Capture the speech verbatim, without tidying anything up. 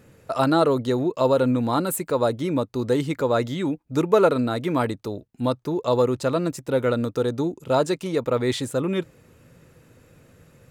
ಅನಾರೋಗ್ಯವು ಅವರನ್ನು ಮಾನಸಿಕವಾಗಿ ಮತ್ತು ದೈಹಿಕವಾಗಿಯೂ ದುರ್ಬಲರನ್ನಾಗಿ ಮಾಡಿತು ಮತ್ತು ಅವರು ಚಲನಚಿತ್ರಗಳನ್ನು ತೊರೆದು ರಾಜಕೀಯ ಪ್ರವೇಶಿಸಲು ನಿರ್ಧರಿಸಿದರು.